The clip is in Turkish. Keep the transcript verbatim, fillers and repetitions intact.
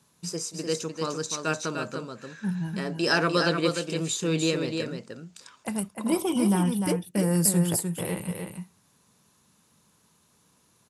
Sesimi de çok fazla çıkartamadım. Hı hı. Yani bir arabada bile fikrimi söyleyemedim. Evet, nerelilerdi, eee, Zühre? Eee